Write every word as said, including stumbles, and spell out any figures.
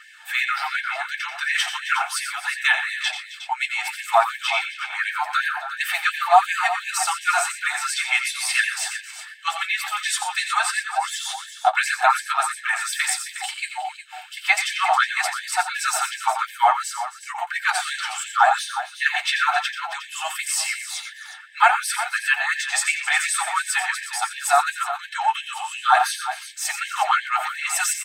Fino a noi molto giù três continuação da internet. O ministro Flávio Dino, primeiro em votar, defendeu nova regulação para as empresas de redes sociais. Os ministros discutem dois recursos apresentados pelas empresas Facebook e Google, que questionam a responsabilização de plataformas por publicações de usuários e a retirada de conteúdos ofensivos. Marco Civil da Internet diz que a empresa só pode ser responsabilizada pelo conteúdo dos usuários se não tomar providências